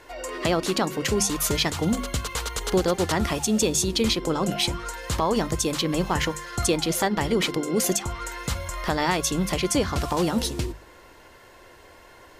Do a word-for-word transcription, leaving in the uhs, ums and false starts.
还要替丈夫出席慈善公益。不得不感慨金建熙真是不老女神，保养的简直没话说，简直三百六十度无死角。看来爱情才是最好的保养品。